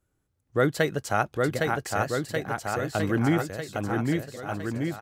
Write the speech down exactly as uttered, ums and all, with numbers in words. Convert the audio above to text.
Rotate the tap. Rotate the tap. Rotate the tap. And remove and remove and remove.